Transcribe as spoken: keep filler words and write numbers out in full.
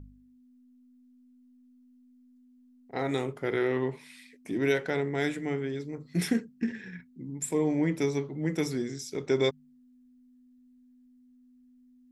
Ah, não, cara, eu quebrei a cara mais de uma vez, mano. Foram muitas, muitas vezes, até dar.